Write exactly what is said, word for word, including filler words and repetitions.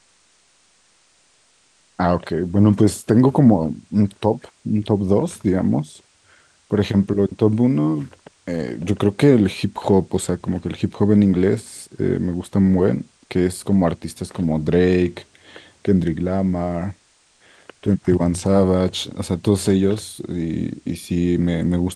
Ah, ok. Bueno, pues tengo como un top, un top dos, digamos. Por ejemplo, el top uno, eh, yo creo que el hip hop, o sea, como que el hip hop en inglés eh, me gusta muy buen, que es como artistas como Drake, Kendrick Lamar, veintiuno Savage, o sea, todos ellos, y, y sí me, me gusta.